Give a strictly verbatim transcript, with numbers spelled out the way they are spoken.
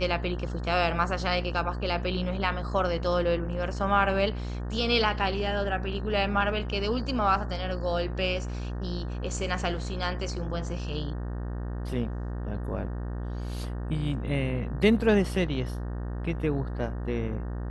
de la peli que fuiste a ver, más allá de que capaz que la peli no es la mejor de todo lo del universo Marvel, tiene la calidad de otra película de Marvel que de última vas a tener golpes y escenas alucinantes y un buen C G I. Sí, tal cual. Y eh, dentro de series, ¿qué te gusta? ¿Te,